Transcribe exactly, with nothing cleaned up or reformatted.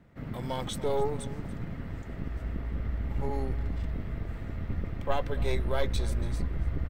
amongst those who propagate righteousness